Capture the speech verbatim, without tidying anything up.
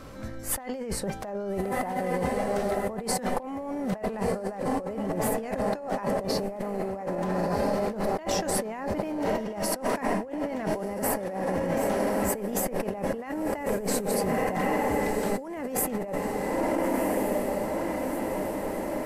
sale de su estado de letargo. Por eso es común verlas rodar por el desierto hasta llegar a un lugar húmedo. Los tallos se abren y las hojas vuelven a ponerse verdes. Se dice que la planta resucita. Una vez hidratada,